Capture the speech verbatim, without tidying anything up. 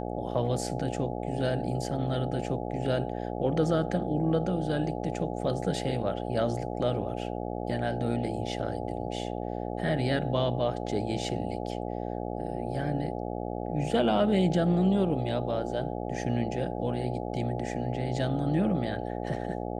Havası da çok güzel, insanları da çok güzel. Orada zaten Urla'da özellikle çok fazla şey var, yazlıklar var. Genelde öyle inşa edilmiş. Her yer bağ bahçe, yeşillik. Yani güzel abi, heyecanlanıyorum ya bazen düşününce. Oraya gittiğimi düşününce heyecanlanıyorum yani.